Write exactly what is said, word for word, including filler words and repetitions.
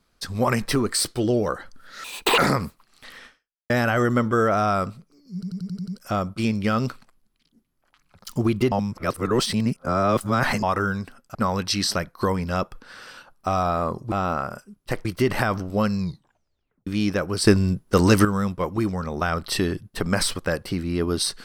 to wanting to explore. And I remember uh, uh, being young. We did um, of my modern technologies, like growing up. Uh, uh, tech, we did have one T V that was in the living room, but we weren't allowed to to mess with that T V. It was